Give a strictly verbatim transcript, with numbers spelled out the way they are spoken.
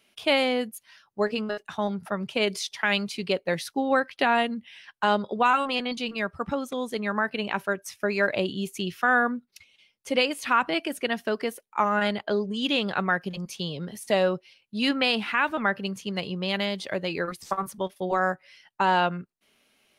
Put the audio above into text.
kids, working with home from kids, trying to get their schoolwork done, um, while managing your proposals and your marketing efforts for your A E C firm. Today's topic is going to focus on leading a marketing team. So you may have a marketing team that you manage or that you're responsible for, um,